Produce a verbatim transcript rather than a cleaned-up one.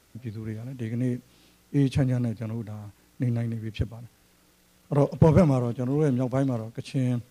ပြည်သူတွေကလည်းဒီကနေ့အေးချမ်းချမ်းနဲ့ကျွန်တော်တို့ဒါနေနိုင်နေပြီဖြစ်ပါတယ်အဲ့တော့အပေါ်ဘက်မှာတော့ကျွန်တော်တို့ရဲ့မြောက်ပိုင်းမှာတော့ကချင်